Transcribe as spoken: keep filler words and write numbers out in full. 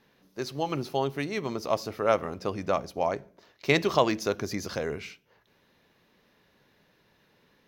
This woman who's falling for Yibam is Asr forever until he dies. Why? Can't do Chalitza because he's a Cherish.